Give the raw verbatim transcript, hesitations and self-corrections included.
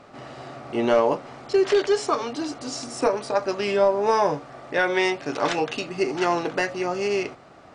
You know, just, just, just something, just, just something so I can leave y'all alone. You know what I mean? Because I'm going to keep hitting y'all in the back of your head.